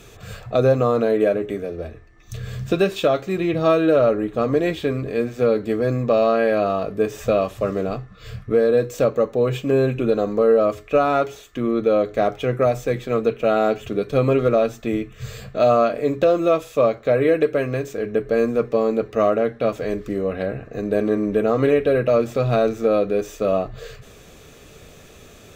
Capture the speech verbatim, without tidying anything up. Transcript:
other non-idealities as well. So this Shakli-Reed-Hall uh, recombination is uh, given by uh, this uh, formula, where it's uh, proportional to the number of traps, to the capture cross-section of the traps, to the thermal velocity. Uh, in terms of uh, carrier dependence, it depends upon the product of N P over here. And then in denominator, it also has uh, this uh,